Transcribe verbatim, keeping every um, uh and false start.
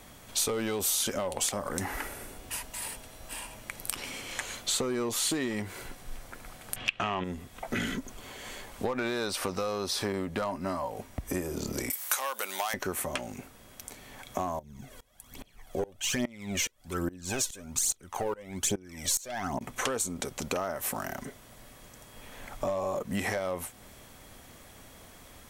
So you'll see, oh sorry. So you'll see um, what it is for those who don't know is the carbon microphone um, will change the resistance according to the sound present at the diaphragm. Uh, you have